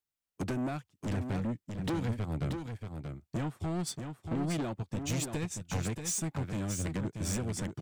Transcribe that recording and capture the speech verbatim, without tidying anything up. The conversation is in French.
Au Danemark, il a fallu deux référendums. deux référendums. Et en France, et en France le oui l'a emporté de justesse avec cinquante et un virgule zéro cinq pour cent.